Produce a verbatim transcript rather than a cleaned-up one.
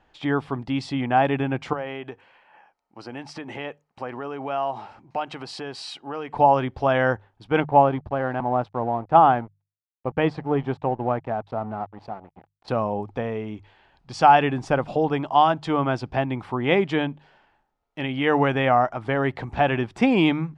Last year from D C United in a trade, was an instant hit, played really well, bunch of assists, really quality player. Has been a quality player in M L S for a long time, but basically just told the Whitecaps, I'm not re-signing him. So they decided, instead of holding on to him as a pending free agent in a year where they are a very competitive team,